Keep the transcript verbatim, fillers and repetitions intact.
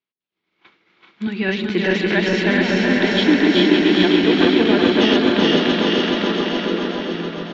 Но я же тебя спросила, точно, точно,